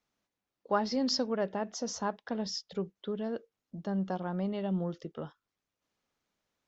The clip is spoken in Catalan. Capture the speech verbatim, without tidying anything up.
Quasi en seguretat se sap que l'estructura d'enterrament era múltiple.